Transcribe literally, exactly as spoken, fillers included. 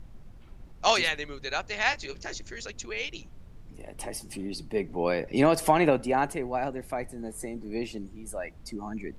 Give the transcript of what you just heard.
Oh yeah, they moved it up. They had to. Tyson Fury's like two eighty. Yeah, Tyson Fury's a big boy. You know what's funny though? Deontay Wilder fights in the same division. He's like two hundred.